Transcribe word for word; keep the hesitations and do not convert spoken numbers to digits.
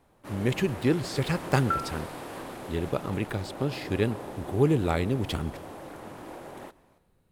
مےٚ چھ دل سیٹھاہ تنگ گژھان ییٚلہ بہٕ امریکہس منٛز شرین گولہِ لاینہ وٕچھان چھُ۔